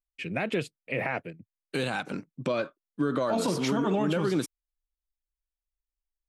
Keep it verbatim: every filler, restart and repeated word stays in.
That just it happened. It happened, but regardless, also Trevor we're, Lawrence we're never was, gonna.